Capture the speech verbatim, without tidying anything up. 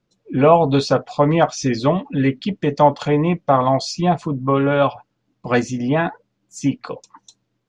Lors de sa première saison, l'équipe est entraînée par l'ancien footballeur brésilien Zico.